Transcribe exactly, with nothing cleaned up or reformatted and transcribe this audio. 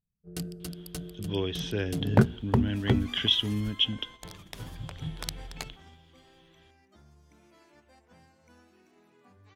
the boy said, remembering the crystal merchant.